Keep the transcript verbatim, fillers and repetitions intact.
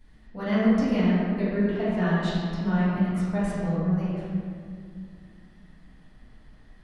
When I looked again, the brute had vanished, to my inexpressible relief.